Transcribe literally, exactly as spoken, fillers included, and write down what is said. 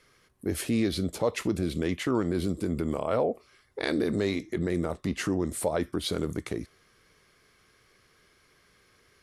if he is in touch with his nature and isn't in denial, and it may, it may not be true in five percent of the case.